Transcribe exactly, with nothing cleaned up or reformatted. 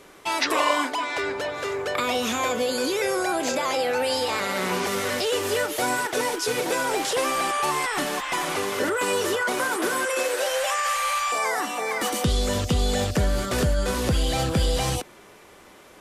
I have a huge diarrhea. If you fuck but you don't care, raise your bubble in the air. Pee, pee, poo, poo, wee, wee.